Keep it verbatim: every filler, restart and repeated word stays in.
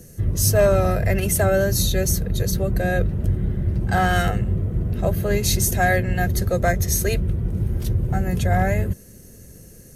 So, and Isabella's just just woke up. Um, hopefully she's tired enough to go back to sleep on the drive.